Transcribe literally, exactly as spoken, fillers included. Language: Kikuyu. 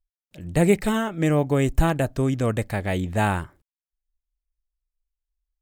Ndagĩka mĩrongo ĩtandatũ ithondekaga ithaa.